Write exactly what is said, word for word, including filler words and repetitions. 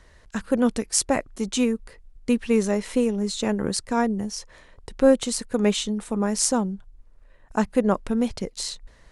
I could not expect the Duke, deeply as I feel his generous kindness, to purchase a commission for my son. I could not permit it.